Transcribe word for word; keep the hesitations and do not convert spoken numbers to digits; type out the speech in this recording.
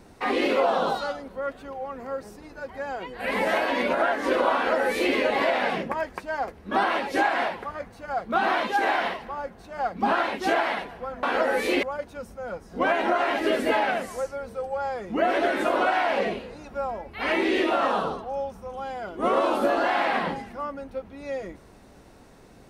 Evil! Setting virtue on her seat again! Setting virtue on her seat again! Mic check! Mic check! Mic check! Mic check! Mic check! Mic check! When righteousness! When righteousness! Withers away! Withers away! Evil! And evil! Rules the land! Rules the land! We come into being!